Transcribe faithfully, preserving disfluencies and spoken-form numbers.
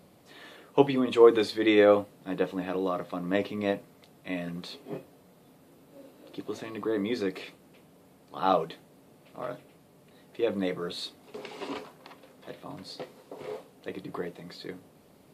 Hope you enjoyed this video. I definitely had a lot of fun making it, and keep listening to great music. Loud. Alright. If you have neighbors, headphones, they could do great things too.